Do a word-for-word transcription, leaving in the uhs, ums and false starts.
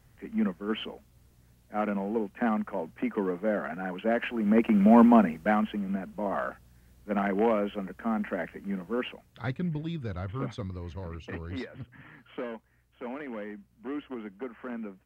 at Universal out in a little town called Pico Rivera, and I was actually making more money bouncing in that bar than I was under contract at Universal. I can believe that. I've heard so, some of those horror stories. Yes. So, so anyway, Bruce was a good friend of